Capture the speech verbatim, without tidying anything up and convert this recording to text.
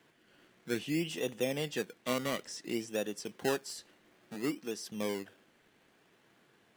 The huge advantage of N X is that it supports rootless mode.